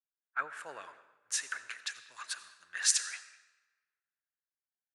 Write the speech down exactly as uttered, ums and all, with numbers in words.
I will follow and see if I can get to the bottom of the mystery.